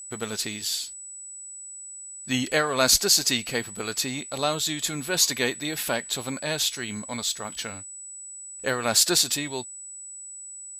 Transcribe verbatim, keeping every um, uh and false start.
capabilities. The aeroelasticity capability allows you to investigate the effect of an airstream on a structure. Aeroelasticity will